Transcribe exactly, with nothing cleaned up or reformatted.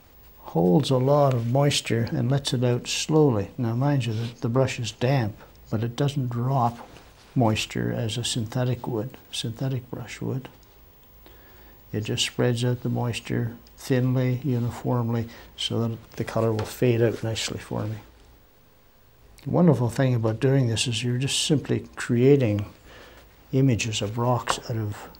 holds a lot of moisture and lets it out slowly. Now mind you, the, the brush is damp, but it doesn't drop moisture as a synthetic would, synthetic brush would. It just spreads out the moisture thinly, uniformly, so that the color will fade out nicely for me. The wonderful thing about doing this is you're just simply creating images of rocks out of